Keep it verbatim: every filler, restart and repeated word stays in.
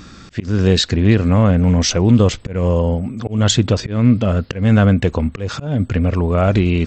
Difícil de describir, ¿no?, en unos segundos, pero una situación tremendamente compleja, en primer lugar, y